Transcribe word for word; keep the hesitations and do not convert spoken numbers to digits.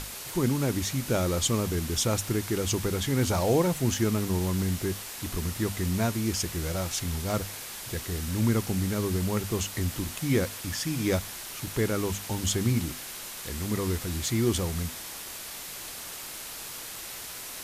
Fue en una visita a la zona del desastre que las operaciones ahora funcionan normalmente y prometió que nadie se quedará sin hogar, ya que el número combinado de muertos en Turquía y Siria supera los once mil. El número de fallecidos aumentó.